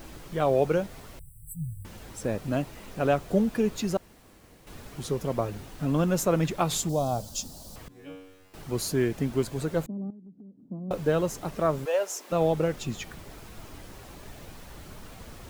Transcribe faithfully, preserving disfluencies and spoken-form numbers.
E a obra, sério, né? Ela é a concretização do seu trabalho. Ela não é necessariamente a sua arte. Você tem coisas que você quer falar e você fala delas através da obra artística.